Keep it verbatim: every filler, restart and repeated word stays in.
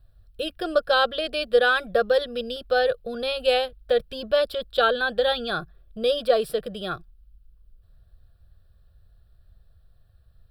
इक मकाबले दे दुरान डबल मिनी पर उ'नें गै तरतीबै च चालां दर्‌हाइयां नेईं जाई सकदियां।